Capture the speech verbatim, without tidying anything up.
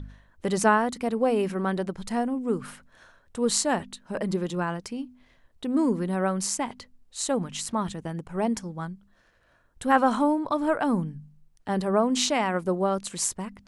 the desire to get away from under the paternal roof, to assert her individuality, to move in her own set, so much smarter than the parental one, to have a home of her own, and her own share of the world's respect,